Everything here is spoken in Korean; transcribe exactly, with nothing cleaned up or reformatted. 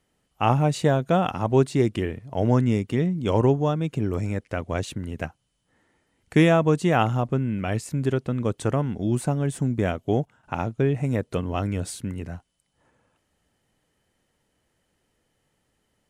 아하시아가 아버지의 길, 어머니의 길, 여로보암의 길로 행했다고 하십니다. 그의 아버지 아합은 말씀드렸던 것처럼 우상을 숭배하고 악을 행했던 왕이었습니다.